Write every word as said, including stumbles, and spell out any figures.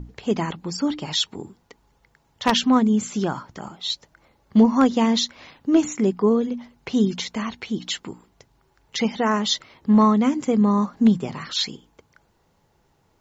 پدر بزرگش بود. چشمانی سیاه داشت. موهایش مثل گل پیچ در پیچ بود. چهرهش مانند ماه می درخشید.